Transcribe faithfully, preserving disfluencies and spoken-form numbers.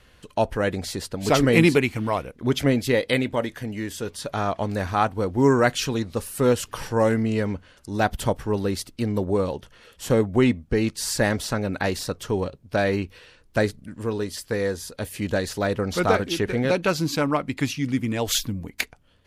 operating system. Which so means, anybody can write it? Which means, yeah, anybody can use it uh, on their hardware. We were actually the first Chromium laptop released in the world. So we beat Samsung and Acer to it. They they released theirs a few days later and but started that, shipping that, it. That doesn't sound right because you live in Elsternwick.